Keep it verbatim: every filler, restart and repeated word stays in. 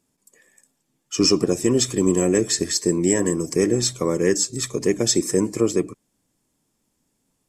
Sus operaciones criminales se extendían en hoteles, cabarets, discotecas y centros de prostitución.